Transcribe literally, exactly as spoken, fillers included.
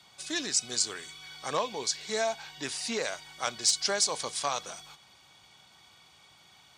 feel his misery, and almost hear the fear and distress of a father